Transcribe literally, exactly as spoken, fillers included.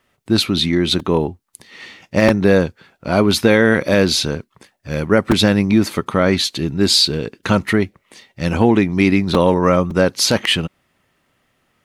This was years ago. And uh, I was there as uh, uh, representing Youth for Christ in this uh, country and holding meetings all around that section.